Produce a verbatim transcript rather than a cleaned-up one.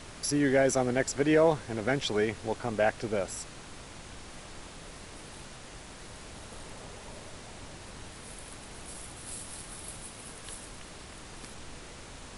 See you guys on the next video, and eventually we'll come back to this.